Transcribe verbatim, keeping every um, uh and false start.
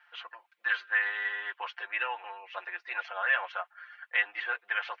eso, ¿no? Desde, pues te miro Santa Cristina, San Adrián, o sea, en diversas